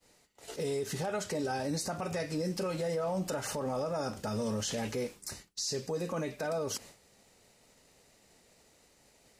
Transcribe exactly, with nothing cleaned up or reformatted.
Eh, fijaros que en, la, en esta parte de aquí dentro ya llevaba un transformador adaptador, o sea que se puede conectar a dos.